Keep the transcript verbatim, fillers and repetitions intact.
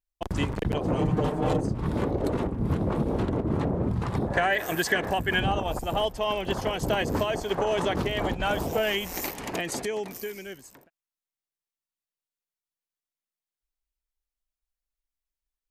Keep it up for over profiles. Okay, I'm just going to pop in another one. So the whole time I'm just trying to stay as close to the buoy as I can with no speed and still do manoeuvres.